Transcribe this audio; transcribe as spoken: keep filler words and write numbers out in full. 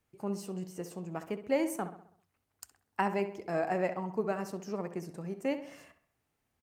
conditions d'utilisation du marketplace, avec, euh, avec, en coopération toujours avec les autorités.